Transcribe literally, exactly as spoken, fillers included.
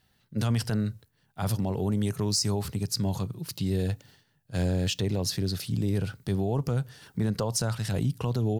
Und habe mich dann einfach mal, ohne mir grosse Hoffnungen zu machen, auf die äh, Stelle als Philosophielehrer beworben. Und bin dann tatsächlich auch eingeladen worden.